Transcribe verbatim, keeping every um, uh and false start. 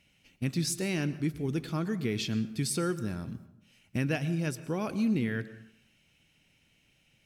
and to stand before the congregation to serve them, and that he has brought you near